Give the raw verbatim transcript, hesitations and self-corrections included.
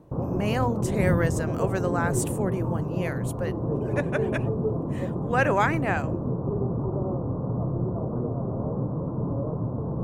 male terrorism over the last forty-one years, but what do I know?